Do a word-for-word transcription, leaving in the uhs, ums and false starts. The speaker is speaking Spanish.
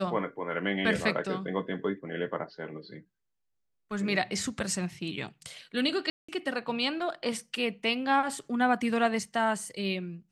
poner, ponerme en ello, ahora que tengo tiempo disponible para hacerlo, sí. Pues mira, es súper sencillo. Lo único que sí que te recomiendo es que tengas una batidora de estas... Eh,